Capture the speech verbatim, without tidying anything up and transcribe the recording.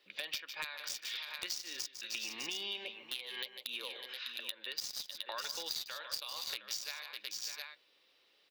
Adventure Packs. This is the Neen Yin Eel, and this article starts off exact, exact.